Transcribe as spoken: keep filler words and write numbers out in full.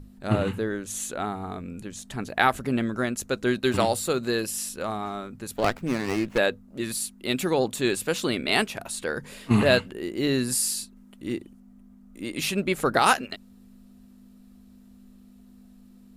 Uh, mm-hmm. There's um, there's tons of African immigrants, but there, there's also this uh, this black community that is integral to, especially in Manchester, mm-hmm. that is it, it shouldn't be forgotten.